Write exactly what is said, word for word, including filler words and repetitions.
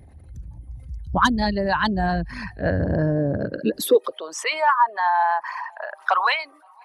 وعندنا عندنا السوق التونسية، عندنا قروان.